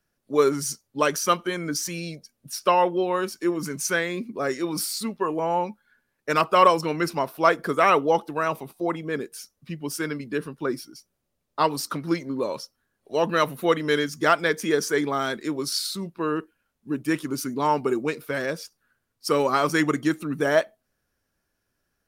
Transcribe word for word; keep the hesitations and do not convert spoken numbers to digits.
was like something to see Star Wars. It was insane. Like, it was super long. And I thought I was going to miss my flight because I had walked around for forty minutes. People sending me different places. I was completely lost. Walked around for forty minutes, got in that T S A line. It was super ridiculously long, but it went fast. So I was able to get through that.